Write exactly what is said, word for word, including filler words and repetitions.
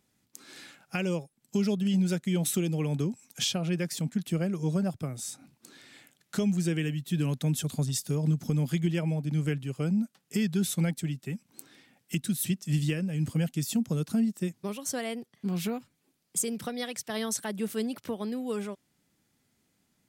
Alors, aujourd'hui, nous accueillons Solène Rolando, chargée d'action culturelle au Runner Pince. Comme vous avez l'habitude de l'entendre sur Transistor, nous prenons régulièrement des nouvelles du run et de son actualité. Et tout de suite, Viviane a une première question pour notre invitée. Bonjour Solène. Bonjour. C'est une première expérience radiophonique pour nous aujourd'hui.